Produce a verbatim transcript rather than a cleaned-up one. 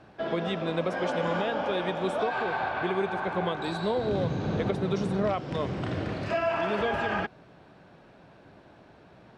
Подібний небезпечний момент від Востоку біля ворітівка команди. І знову якось не дуже зграбно. І не зовсім